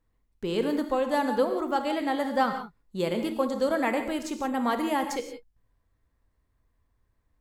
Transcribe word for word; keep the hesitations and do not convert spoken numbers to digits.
பேருந்து பழுதானதும் ஒரு வகையில நல்லதுதான். இறங்கி கொஞ்ச தூரம் நடைப்பயிற்சி பண்ண மாதிரி ஆச்சு.